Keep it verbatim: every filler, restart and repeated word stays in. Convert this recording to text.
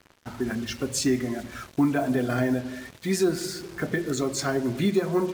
Abbildern, die Spaziergänger, Hunde an der Leine. Dieses Kapitel soll zeigen, wie der Hund